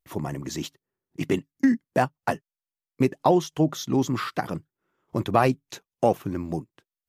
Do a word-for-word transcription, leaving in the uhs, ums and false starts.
vor meinem Gesicht. Ich bin überall, mit ausdruckslosem Starren und weit offenem Mund.